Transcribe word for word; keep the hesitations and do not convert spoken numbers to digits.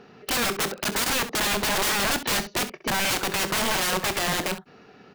Tegelikult, et aruteludel on mitu aspekti, millega peab rahuajal tegeleda.